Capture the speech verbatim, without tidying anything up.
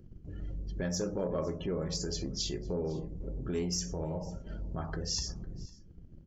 Spencer bought barbecue oysters with chipotle glaze for Marcus.